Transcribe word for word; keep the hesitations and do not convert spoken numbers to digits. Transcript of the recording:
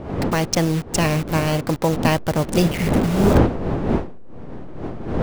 ក្បែរចិនចាដែលកំពុងតែប្រពៃនេះ